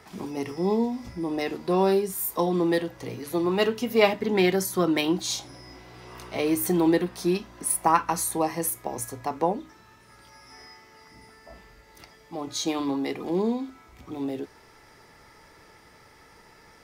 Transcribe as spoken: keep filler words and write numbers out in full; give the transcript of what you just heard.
Número um, número dois ou número três. O número que vier primeiro à sua mente é esse número que está a sua resposta, tá bom? Montinho número um, número